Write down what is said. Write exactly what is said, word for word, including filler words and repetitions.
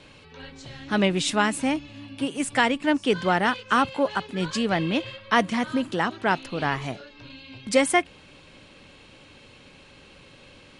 हमें विश्वास है कि इस कार्यक्रम के द्वारा आपको अपने जीवन में आध्यात्मिक लाभ प्राप्त हो रहा है। जैसा